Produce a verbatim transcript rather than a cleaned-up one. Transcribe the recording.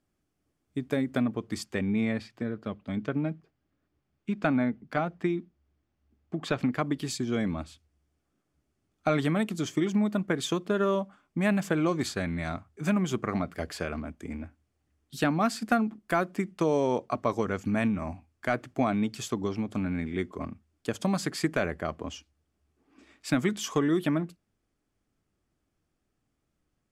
είτε ήταν από τις ταινίες, είτε ήταν από το ίντερνετ, ήταν κάτι που ξαφνικά μπήκε στη ζωή μας. Αλλά για μένα και τους φίλους μου ήταν περισσότερο μια νεφελώδης έννοια. Δεν νομίζω πραγματικά ξέραμε τι είναι. Για μας ήταν κάτι το απαγορευμένο, κάτι που ανήκει στον κόσμο των ενηλίκων. Και αυτό μας εξήταρε κάπως. Στην αυλή του σχολείου για μένα